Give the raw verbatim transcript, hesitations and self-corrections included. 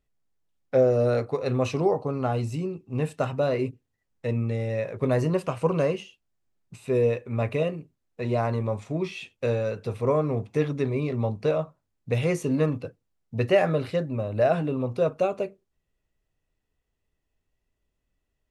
آه ك- المشروع كنا عايزين نفتح بقى ايه، ان كنا عايزين نفتح فرن عيش في مكان يعني ما فيهوش آه طفران، وبتخدم ايه المنطقة، بحيث ان انت بتعمل خدمة لأهل المنطقة بتاعتك.